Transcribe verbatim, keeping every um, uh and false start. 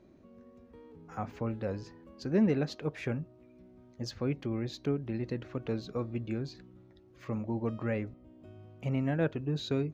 uh, folders. So then the last option is for you to restore deleted photos or videos from Google Drive, and in order to do so,